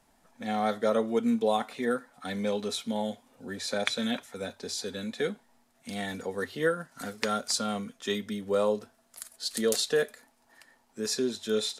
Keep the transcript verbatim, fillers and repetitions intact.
Now I've got a wooden block here. I milled a small recess in it for that to sit into. And over here I've got some J B Weld steel stick. This is just